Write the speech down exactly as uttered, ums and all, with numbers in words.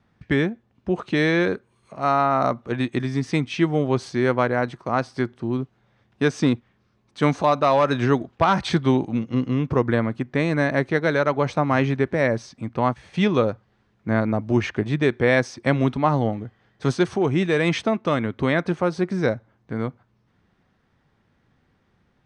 P, porque a, eles incentivam você a variar de classes e tudo. E assim, tinham falado da hora de jogo. Parte do... Um, um problema que tem, né, é que a galera gosta mais de D P S. Então a fila, né, na busca de D P S é muito mais longa. Se você for healer, é instantâneo. Tu entra e faz o que você quiser, entendeu?